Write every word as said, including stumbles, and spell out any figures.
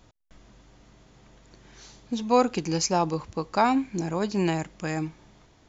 сборки для слабых пк на родина рп